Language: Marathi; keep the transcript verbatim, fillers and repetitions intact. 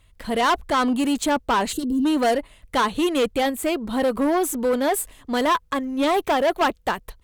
खराब कामगिरीच्या पार्श्वभूमीवर काही नेत्यांचे भरघोस बोनस मला अन्यायकारक वाटतात.